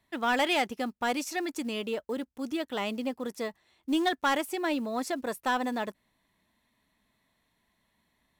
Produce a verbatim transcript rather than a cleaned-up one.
വളരെയധികം പരിശ്രമിച്ച് നേടിയ ഒരു പുതിയ ക്ലയൻറിനെക്കുറിച്ച് നിങ്ങൾ പരസ്യമായി മോശം പ്രസ്താവന നട